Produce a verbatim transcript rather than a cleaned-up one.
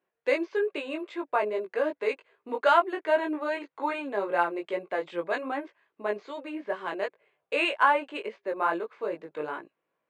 تٔمۍ سُنٛد ٹیم چھُ پننٮ۪ن قحطٕکۍ مُقابلہٕ کرن وٲلۍ کُلۍ نوٚوراونہٕ کٮ۪ن تجرُبن منٛز منصوٗبی ذہانت اے آیی کہِ استعمالُک فٲیدٕ تُلان۔